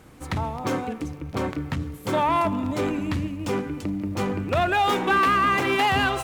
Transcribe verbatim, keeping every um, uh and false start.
For me, no, nobody else